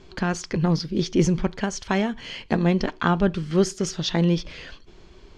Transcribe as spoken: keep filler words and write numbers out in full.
Podcast, genauso wie ich diesen Podcast feiere. Er meinte, aber du wirst es wahrscheinlich